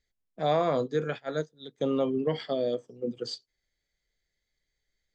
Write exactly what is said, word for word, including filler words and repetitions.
اه، دي الرحلات اللي كنا بنروحها في المدرسة.